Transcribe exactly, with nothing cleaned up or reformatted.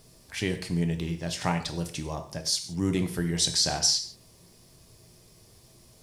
Create a community that's trying to lift you up, that's rooting for your success.